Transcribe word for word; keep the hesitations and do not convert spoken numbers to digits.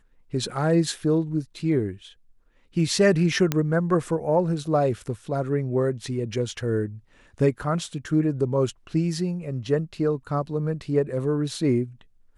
His eyes filled with tears. He said he should remember for all his life the flattering words he had just heard. They constituted the most pleasing and genteel compliment he had ever received.